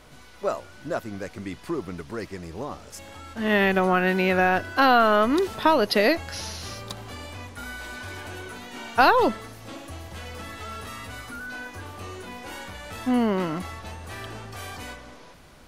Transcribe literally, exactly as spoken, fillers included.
Well, nothing that can be proven to break any laws. I don't want any of that. Um, politics. Oh! Hmm.